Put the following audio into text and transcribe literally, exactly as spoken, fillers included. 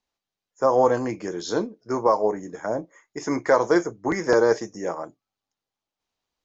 Taɣuri igerrzen, d ubaɣur yelhan i temkarḍit n wid ara t-id-yaɣen.